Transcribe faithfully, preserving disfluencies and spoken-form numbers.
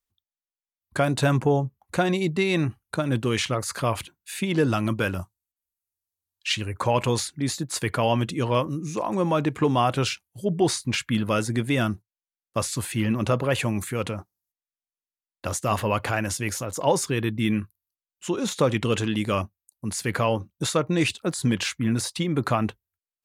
Kein Tempo, keine Ideen, keine Durchschlagskraft, viele lange Bälle. Schiri Cortus ließ die Zwickauer mit ihrer, sagen wir mal diplomatisch, robusten Spielweise gewähren, was zu vielen Unterbrechungen führte. Das darf aber keineswegs als Ausrede dienen. So ist halt die dritte Liga und Zwickau ist halt nicht als mitspielendes Team bekannt,